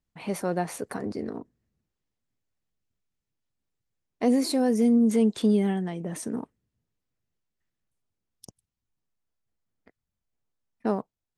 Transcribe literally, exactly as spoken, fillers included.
へそ出す感じの。私は全然気にならない出すの。そう。